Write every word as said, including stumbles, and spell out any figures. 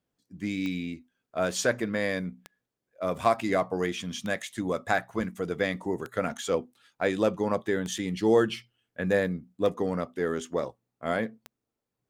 the uh, second man of hockey operations next to uh, Pat Quinn for the Vancouver Canucks. So I love going up there and seeing George, and then love going up there as well. All right.